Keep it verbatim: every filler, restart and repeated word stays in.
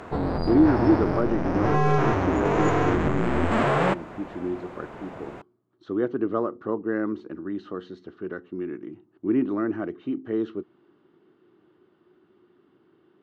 When you review the budget, you notice that we can't the future needs of our people. So we have to develop programs and resources to fit our community. We need to learn how to keep pace with